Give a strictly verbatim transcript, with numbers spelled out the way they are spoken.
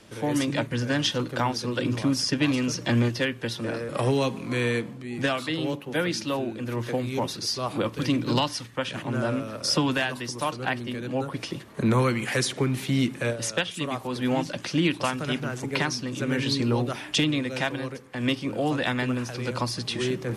forming a presidential council that includes civilians and military personnel. They are being very slow in the reform process. We are putting lots of pressure on them so that they start acting more quickly. Especially because we want a clear timetable for cancelling emergency law, changing the cabinet, and making all the amendments to the constitution.